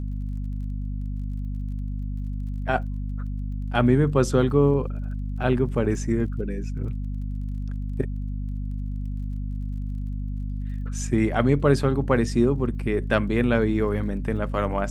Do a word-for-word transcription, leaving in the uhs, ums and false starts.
A a mí me pasó algo algo parecido con eso. Sí, a mí me pareció algo parecido porque también la vi, obviamente, en la farmacia.